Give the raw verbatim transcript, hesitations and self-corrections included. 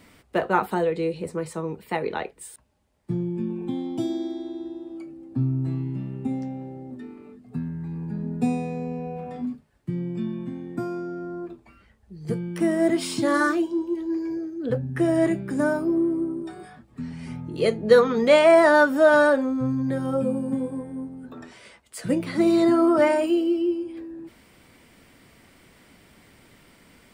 But without further ado, here's my song Fairy Lights. Look at her shine, look at her glow, yet they'll never know. Twinkling away